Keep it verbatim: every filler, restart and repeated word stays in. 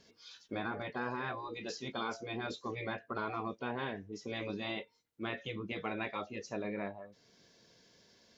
मेरा बेटा है वो भी दसवीं क्लास में है, उसको भी मैथ पढ़ाना होता है, इसलिए मुझे मैथ की बुकें पढ़ना काफी अच्छा लग रहा है।